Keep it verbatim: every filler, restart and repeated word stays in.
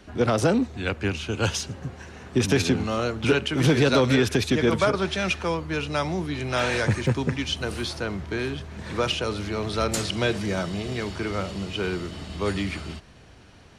Razem? Ja pierwszy raz. Jesteście no, rzeczywiście wywiadowi, jesteście pierwsi. Bardzo ciężko, wiesz, namówić na jakieś publiczne występy, zwłaszcza związane z mediami. Nie ukrywam, że woli